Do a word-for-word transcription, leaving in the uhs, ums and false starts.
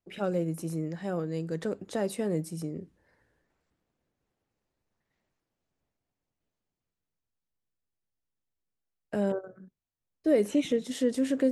票类的基金，还有那个证债券的基金。呃，对，其实就是就是跟